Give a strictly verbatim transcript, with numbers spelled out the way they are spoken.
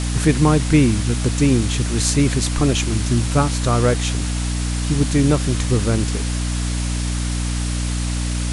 If it might be that the Dean should receive his punishment in that direction, he would do nothing to prevent it.